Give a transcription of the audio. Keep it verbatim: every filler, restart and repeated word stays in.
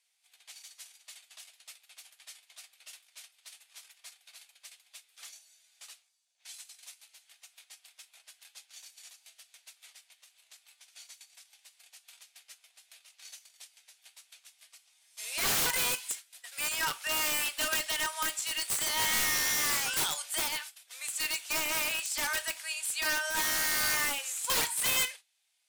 Shower that cleans your life. What's in